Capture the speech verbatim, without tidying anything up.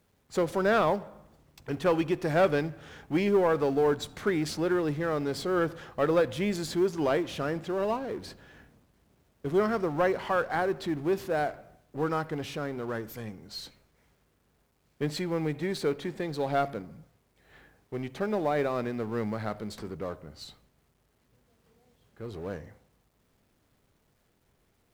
So for now, until we get to heaven, we who are the Lord's priests, literally here on this earth, are to let Jesus, who is the light, shine through our lives. If we don't have the right heart attitude with that, we're not going to shine the right things. And see, when we do so, two things will happen. When you turn the light on in the room, what happens to the darkness? It goes away.